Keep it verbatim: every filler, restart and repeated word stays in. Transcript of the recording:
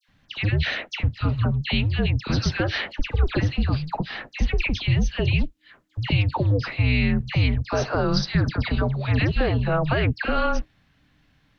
¿Quieres que todos vengan y todo eso? O sea, me parece lógico. Dice que quiere salir de como que del pasado, ¿cierto? Que lo bueno es la del drama de todos.